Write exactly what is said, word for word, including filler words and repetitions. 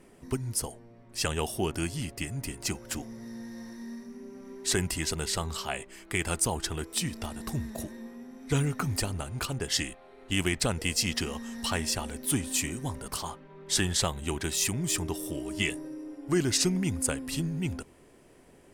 奔走，想要获得一点点救助。身体上的伤害给他造成了巨大的痛苦，然而更加难堪的是，一位战地记者拍下了最绝望的他，身上有着熊熊的火焰，为了生命在拼命的